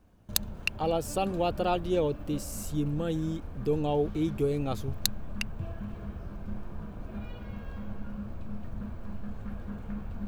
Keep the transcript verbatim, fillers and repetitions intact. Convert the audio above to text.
Alasan watara lia ote siemai dongau ei joe ngasu.